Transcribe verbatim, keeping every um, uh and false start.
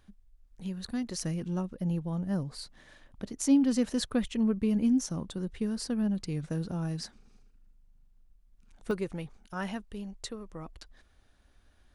He was going to say, love anyone else, but it seemed as if this question would be an insult to the pure serenity of those eyes. Forgive me, I have been too abrupt.